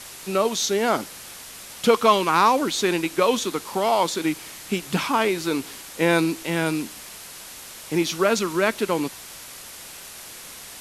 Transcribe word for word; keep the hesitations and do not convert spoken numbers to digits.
no sin, took on our sin, and he goes to the cross and he, he dies and, and, and, and he's resurrected on the